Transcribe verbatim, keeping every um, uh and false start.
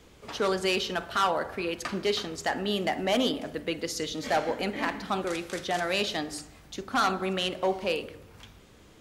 Centralization of power creates conditions that mean that many of the big decisions that will impact Hungary for generations to come remain opaque.